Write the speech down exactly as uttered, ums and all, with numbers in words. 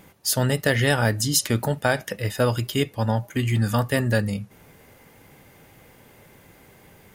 Son étagère à disques compacts est fabriquée pendant plus d'une vingtaine d'années.